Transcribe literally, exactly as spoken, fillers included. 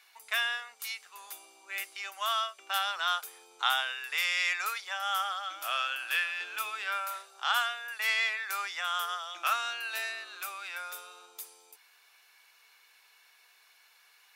Qu'un petit trou et tire-moi par là. Alléluia, Alléluia, Alléluia, Alléluia.